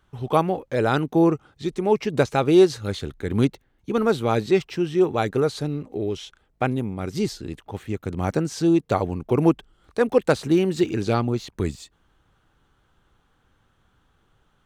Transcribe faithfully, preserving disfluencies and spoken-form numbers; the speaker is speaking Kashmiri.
حکامَو اعلان کوٚر زِ تِمَو چھِ دستاویز حٲصِل کٔرمٕتۍ یِمَن منٛز واضح چھُ زِ وایگلسن اوس پننہِ مرضی سۭتۍ خُفیہ خدماتَن سۭتۍ تعاوُن کوٚرمُت تٔمۍ کوٚر تسلیٖم زِ الزام ٲسۍ پٔزۍ۔